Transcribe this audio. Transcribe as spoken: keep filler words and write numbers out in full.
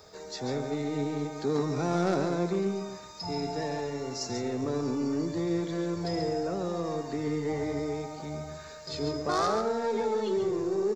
छवि तुम्हारी हृदय से मंदिर में लो दिए की छुपा लो।